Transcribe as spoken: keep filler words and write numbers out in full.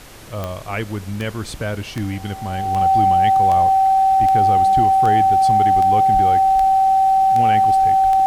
Uh, I would never spat a shoe, even if my when I blew my ankle out, because I was too afraid that somebody would look and be like, one ankle's taped.